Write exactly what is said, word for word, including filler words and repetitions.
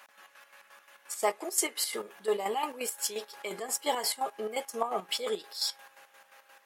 Sa conception de la linguistique est d'inspiration nettement empirique.